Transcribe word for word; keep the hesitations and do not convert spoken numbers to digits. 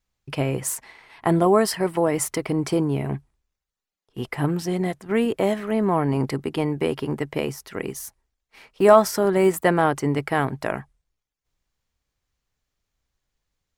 case, and lowers her voice to continue. He comes in at three every morning to begin baking the pastries. He also lays them out in the counter.